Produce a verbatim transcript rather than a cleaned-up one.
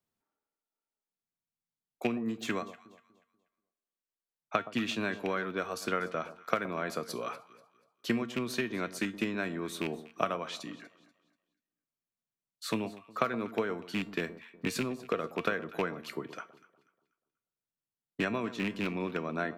こんにちは。はっきりしない声色で発せられた彼の挨拶は、気持ちの整理がついていない様子を表している。その彼の声を聞いて、店の奥から答える声が聞こえた。山内美紀のものではない